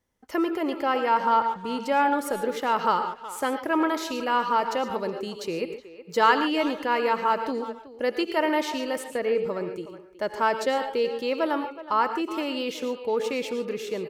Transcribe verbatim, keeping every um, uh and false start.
प्राथमिकनिकायाः बीजाणुसदृशाः संक्रमणशीलाः च भवन्ति चेत्, जालीयनिकायाः तु प्रतिकरणशीलस्तरे भवन्ति, तथा च ते केवलं आतिथेयेषु कोशेषु दृश्यन्ते।